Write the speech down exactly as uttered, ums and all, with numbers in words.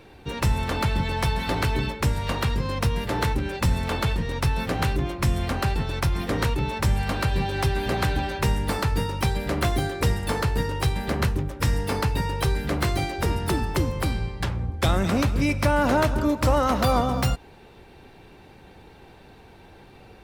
काहे की कहा कु कहा